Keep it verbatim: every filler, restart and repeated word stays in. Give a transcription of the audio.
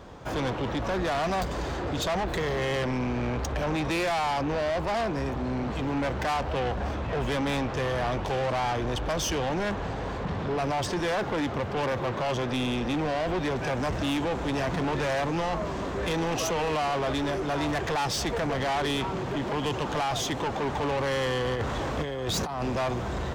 Tutta italiana, diciamo che mh, è un'idea nuova in un mercato ovviamente ancora in espansione. La nostra idea è quella di proporre qualcosa di, di nuovo, di alternativo, quindi anche moderno, e non solo la, la, linea, la linea classica, magari il prodotto classico col colore eh, standard.